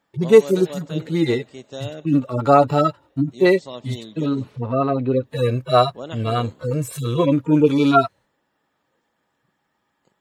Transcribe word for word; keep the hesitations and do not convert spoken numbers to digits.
ಹೀಗೆ ಕಲಿತ ಪ್ರಕ್ರಿಯೆ ಅಗಾಧ ಮತ್ತೆ ಇಷ್ಟೊಂದು ಸವಾಲಾಗಿರುತ್ತೆ ಅಂತ ನಾನು ಕನಸಲ್ಲೂ ಅನ್ಕೊಂಡಿರ್ಲಿಲ್ಲ.